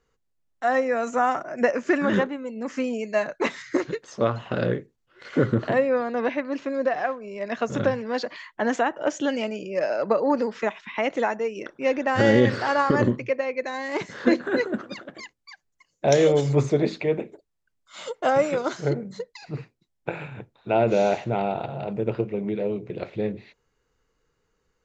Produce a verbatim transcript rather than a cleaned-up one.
ايوه صح، ده فيلم غبي منه فيه ده. صح أي. ايوه انا بحب الفيلم ده قوي يعني، خاصه أي. المشهد. انا ساعات اصلا يعني بقوله في في حياتي العاديه، يا أي. جدعان انا عملت كده يا جدعان. ايوه ما تبصليش كده. ايوه. لا ده احنا عندنا خبرة كبيرة قوي بالافلام.